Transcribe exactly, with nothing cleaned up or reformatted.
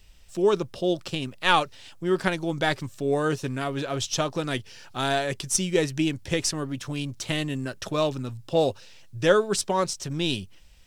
Before the poll came out, we were kind of going back and forth, and I was I was chuckling. Like uh, I could see you guys being picked somewhere between ten and twelve in the poll. Their response to me,